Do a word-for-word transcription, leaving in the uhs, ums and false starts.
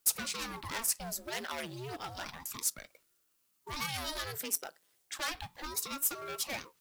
especially when asked is when are you online on Facebook? When are you online on Facebook? Try to post it in some material.